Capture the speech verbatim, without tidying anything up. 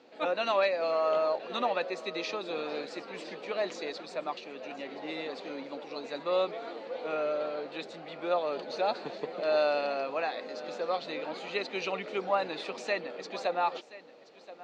Euh, non, non, ouais, euh, non, non, on va tester des choses, euh, c'est plus culturel, c'est est-ce que ça marche Johnny Hallyday, est-ce qu'ils vendent toujours des albums, euh, Justin Bieber, euh, tout ça. Euh, voilà, est-ce que ça marche des grands sujets, est-ce que Jean-Luc Lemoyne sur scène, est-ce que ça marche?